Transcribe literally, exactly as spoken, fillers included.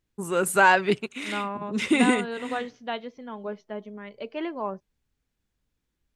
sabe? Nossa, não, eu não gosto de cidade assim, não. Eu gosto de cidade mais. É aquele negócio.